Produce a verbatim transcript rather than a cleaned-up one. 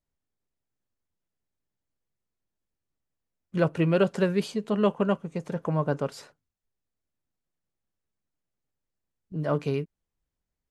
Los primeros tres dígitos los conozco, que es tres coma catorce. Ok,